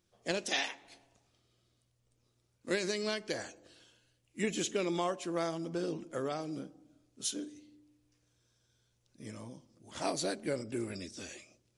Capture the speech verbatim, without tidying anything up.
an attack or anything like that. You're just going to march around the build, around the, the city. You know, how's that going to do anything?